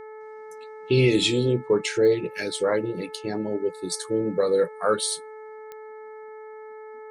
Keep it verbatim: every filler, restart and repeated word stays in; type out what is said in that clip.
He is usually portrayed as riding a camel with his twin brother Arslan.